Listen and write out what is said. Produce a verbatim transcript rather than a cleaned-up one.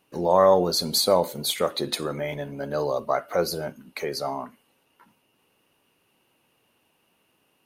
Laurel was himself instructed to remain in Manila by President Quezon.